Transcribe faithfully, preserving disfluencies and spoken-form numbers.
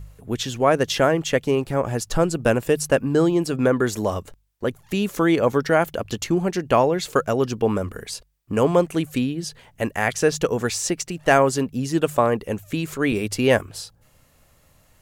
which is why the Chime checking account has tons of benefits that millions of members love, like fee-free overdraft up to two hundred dollars for eligible members, no monthly fees, and access to over sixty thousand easy-to-find and fee-free A T Ms.